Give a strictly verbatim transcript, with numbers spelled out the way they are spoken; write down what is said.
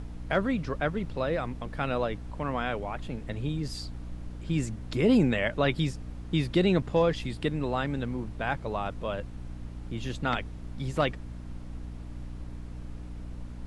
every every play, I'm I'm kind of like corner of my eye watching, and he's he's getting there. Like he's he's getting a push. He's getting the lineman to move back a lot, but he's just not. He's like